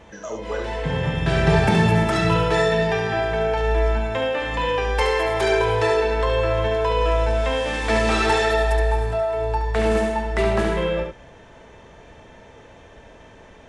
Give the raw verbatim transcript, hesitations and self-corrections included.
الأول